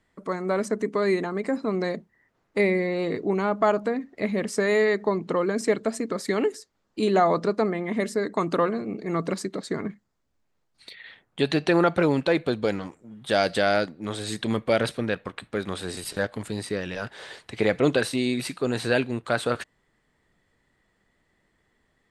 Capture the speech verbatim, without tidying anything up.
pueden dar ese tipo de dinámicas donde eh, una parte ejerce control en ciertas situaciones y la otra también ejerce control en, en otras situaciones. Yo te tengo una pregunta y pues bueno, ya, ya, no sé si tú me puedes responder porque pues no sé si sea confidencialidad. Te quería preguntar si, si conoces algún caso